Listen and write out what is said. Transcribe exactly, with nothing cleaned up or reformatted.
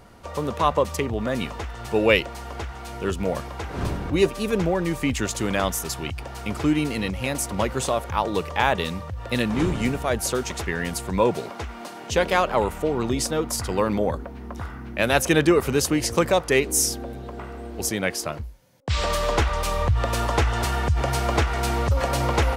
from the pop-up table menu. But wait, there's more. We have even more new features to announce this week, including an enhanced Microsoft Outlook add-in and a new unified search experience for mobile. Check out our full release notes to learn more. And that's going to do it for this week's Click Updates. We'll see you next time.